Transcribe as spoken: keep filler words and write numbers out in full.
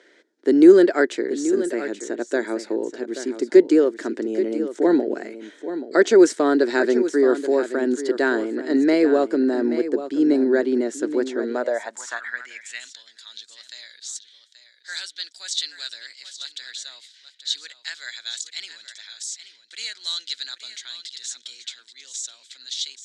The Newland Archers, the Newland since they Archers, had set up their household, had received a good deal of company in an informal way. Archer was fond of having three or four friends to dine, and May welcomed them with the beaming readiness of which her mother had set her the example in conjugal affairs. Her husband questioned whether, if left to herself, she would ever have asked anyone to the house, but he had long given up on trying to disengage her real self from the shape